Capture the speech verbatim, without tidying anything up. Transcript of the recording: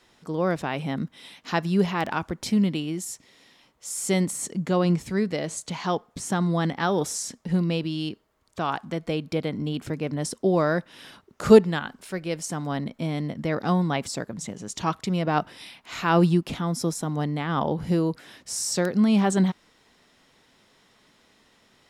glorify him. Have you had opportunities since going through this to help someone else who maybe thought that they didn't need forgiveness or could not forgive someone in their own life circumstances? Talk to me about how you counsel someone now who certainly hasn't had